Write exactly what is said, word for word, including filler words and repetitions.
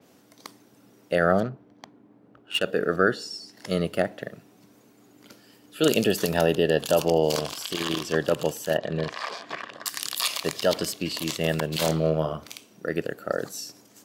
Aeron, Shuppet Reverse, and a Cacturn. It's really interesting how they did a double series or double set in this, the Delta species and the normal uh, regular cards.